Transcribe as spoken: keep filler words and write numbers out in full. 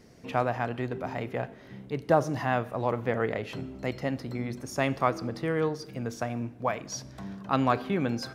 each other how to do the behaviour. It doesn't have a lot of variation. They tend to use the same types of materials in the same ways. Unlike humans,